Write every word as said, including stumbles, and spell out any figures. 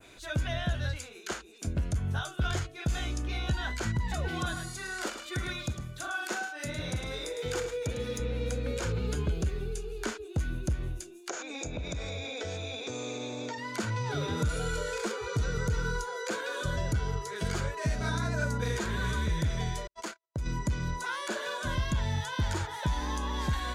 Your melody sounds like you're making two, one, two, three, turn the